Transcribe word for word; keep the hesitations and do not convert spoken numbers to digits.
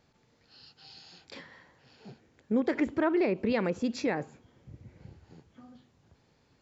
ну так исправляй прямо сейчас